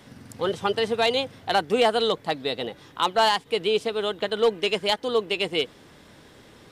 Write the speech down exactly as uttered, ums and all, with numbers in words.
সন্ত্রাসী বাহিনী একটা দুই হাজার লোক থাকবে এখানে। আমরা আজকে যে হিসেবে রোডঘাটে লোক দেখেছি, এত লোক দেখেছি,